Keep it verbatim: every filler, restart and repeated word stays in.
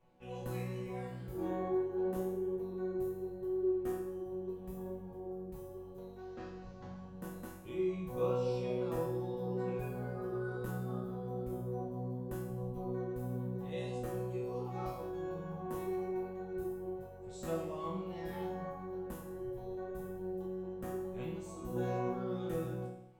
Someone now, and the celebrity